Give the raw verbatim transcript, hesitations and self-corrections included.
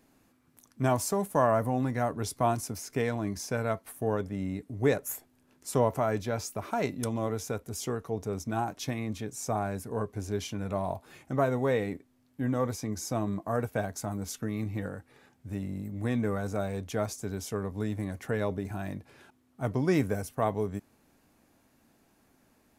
Now, so far I've only got responsive scaling set up for the width. So if I adjust the height, you'll notice that the circle does not change its size or position at all. And by the way, you're noticing some artifacts on the screen here. The window, as I adjust it, is sort of leaving a trail behind. I believe that's probably